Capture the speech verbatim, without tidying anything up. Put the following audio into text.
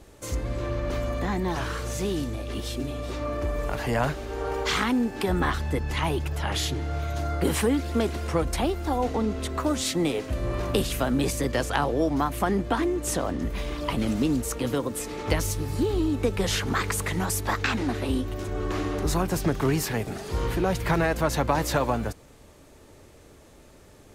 Danach sehne ich mich. Ach ja? Handgemachte Teigtaschen, gefüllt mit Potato und Kuschnip. Ich vermisse das Aroma von Banzon, einem Minzgewürz, das jede Geschmacksknospe anregt. Du solltest mit Grease reden. Vielleicht kann er etwas herbeizaubern, das